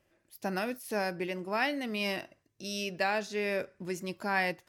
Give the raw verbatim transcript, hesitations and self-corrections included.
становятся билингвальными, и даже возникает